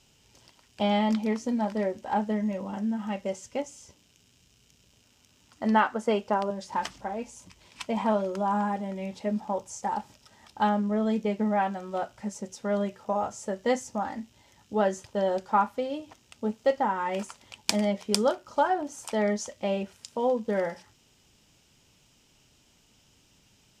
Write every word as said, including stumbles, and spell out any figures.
And here's another, the other new one, the hibiscus. And that was eight dollars half price. They have a lot of new Tim Holtz stuff. Um, really dig around and look because it's really cool. So this one was the coffee with the dies. And if you look close, there's a folder.